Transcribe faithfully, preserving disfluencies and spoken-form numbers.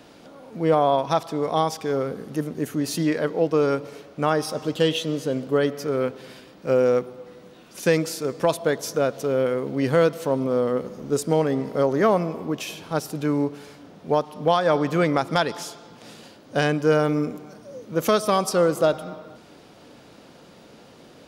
we are, have to ask, uh, given if we see all the nice applications and great uh, uh, things, uh, prospects that uh, we heard from uh, this morning early on, which has to do what, why are we doing mathematics? And um, the first answer is that